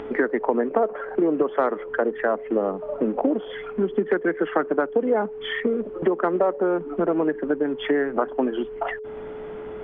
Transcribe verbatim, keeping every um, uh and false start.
Cred că e comentat, e un dosar care se află în curs, justiția trebuie să-și facă datoria și deocamdată rămâne să vedem ce va spune justiția.